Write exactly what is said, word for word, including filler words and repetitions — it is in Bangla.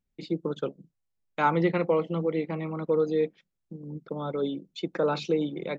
কৃষি প্রচলন। আমি যেখানে পড়াশোনা করি এখানে মনে করো যে উম, তোমার ওই শীতকাল আসলেই এক